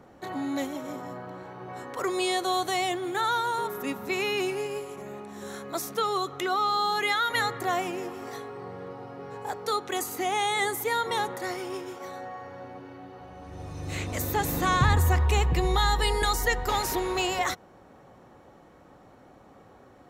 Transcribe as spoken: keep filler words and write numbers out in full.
Por miedo de no vivir, mas tu gloria me atrae, a tu presencia me atrae. Esa zarza que quemaba y no se consumía.